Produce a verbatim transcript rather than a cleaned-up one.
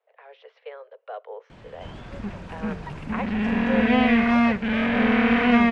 I was just feeling the bubbles today. Um, I